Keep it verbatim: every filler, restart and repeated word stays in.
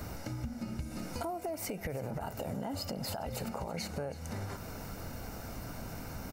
Oh, they're secretive about their nesting sites, of course, but